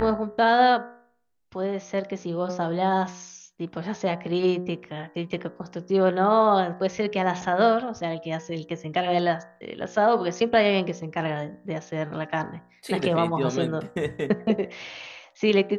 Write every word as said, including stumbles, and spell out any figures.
de juntada puede ser que si vos hablás, tipo, ya sea crítica, crítica constructiva o no, puede ser que al asador, o sea, el que hace, el que se encarga del, as- del asado, porque siempre hay alguien que se encarga de, de hacer la carne. No Sí, es que vamos haciendo. definitivamente. Sí, le